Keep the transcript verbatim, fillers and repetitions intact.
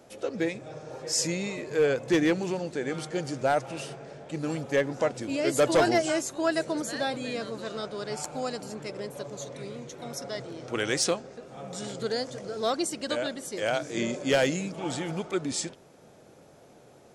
Também se eh, teremos ou não teremos candidatos que não integram o partido. E a, escolha, e a escolha como se daria, governador? A escolha dos integrantes da Constituinte, como se daria? Por eleição. Durante, logo em seguida ao é, plebiscito. É, e, e aí, inclusive, no plebiscito,